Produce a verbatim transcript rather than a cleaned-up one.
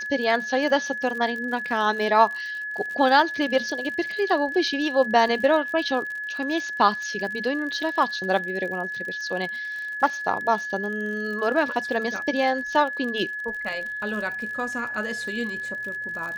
esperienza, io adesso a tornare in una camera co- con altre persone, che per carità con voi ci vivo bene, però ormai c'ho, c'ho i miei spazi, capito? Io non ce la faccio andare a vivere con altre persone. Basta, basta, non- ormai ho Ma fatto la mia scusa, esperienza, quindi ok, allora che cosa adesso io inizio a preoccuparmi?